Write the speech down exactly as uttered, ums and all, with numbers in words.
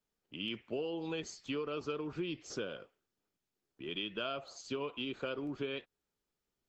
и полностью разоружиться, передав все их оружие